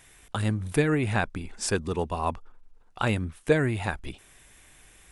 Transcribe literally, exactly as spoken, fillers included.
"I am very happy," said little Bob. "I am very happy."